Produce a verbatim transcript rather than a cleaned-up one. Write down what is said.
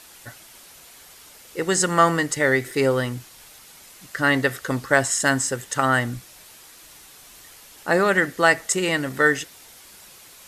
It was a momentary feeling, a kind of compressed sense of time. I ordered black tea and a version